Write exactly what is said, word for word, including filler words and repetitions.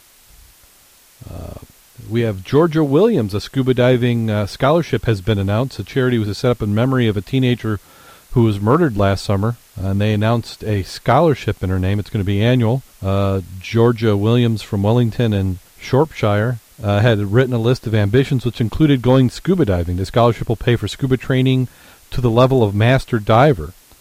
Uh, we have Georgia Williams, a scuba diving uh, scholarship has been announced. The charity was set up in memory of a teenager who was murdered last summer, and they announced a scholarship in her name. It's going to be annual. Uh, Georgia Williams from Wellington and Shropshire uh, had written a list of ambitions which included going scuba diving. The scholarship will pay for scuba training to the level of master diver.